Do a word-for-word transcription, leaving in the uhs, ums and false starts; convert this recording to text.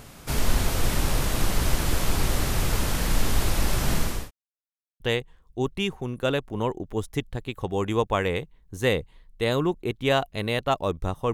অতি সোনকালে পুনৰ উপস্থিত থাকি খবৰ দিব পাৰে যে তেওঁলোক এতিয়া এনে এটা অভ্যাসৰ